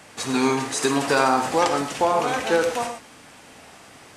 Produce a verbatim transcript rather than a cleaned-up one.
C'était monté à quoi, vingt-trois, vingt-quatre?